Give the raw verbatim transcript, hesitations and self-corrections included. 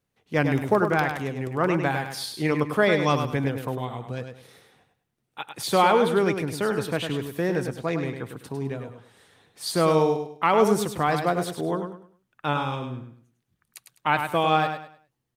You got a new quarterback, you have new running backs. You know, McCray and Love have been there for a while, but so I was really concerned, especially with Finn as a playmaker for Toledo. So I wasn't surprised by the score. Um, I thought